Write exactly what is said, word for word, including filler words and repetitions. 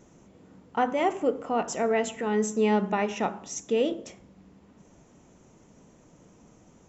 are there food courts or restaurants near Bishopsgate